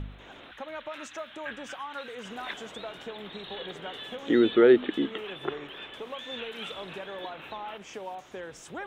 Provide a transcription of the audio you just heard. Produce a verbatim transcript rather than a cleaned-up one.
Coming up on Destructoid, Dishonored is not just about killing people, it is about killing he was ready to eat. The lovely ladies of Dead or Alive five show off their swim